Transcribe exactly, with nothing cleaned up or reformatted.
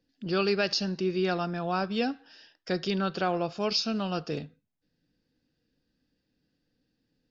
Jo li vaig sentir dir a la meua àvia que qui no trau la força no la té.